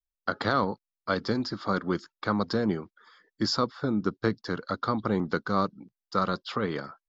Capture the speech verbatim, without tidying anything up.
A cow, identified with Kamadhenu, is often depicted accompanying the god Dattatreya.